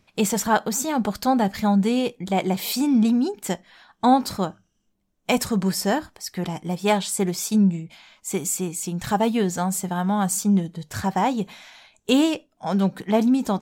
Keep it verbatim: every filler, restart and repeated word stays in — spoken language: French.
Et ce sera aussi important d'appréhender la, la fine limite entre être bosseur, parce que la, la Vierge, c'est le signe du... C'est, c'est, c'est une travailleuse, hein, c'est vraiment un signe de, de travail. Et donc la limite entre